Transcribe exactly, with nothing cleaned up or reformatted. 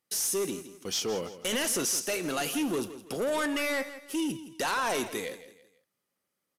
city. For sure. And that's a statement. Like, he was born there, he died there.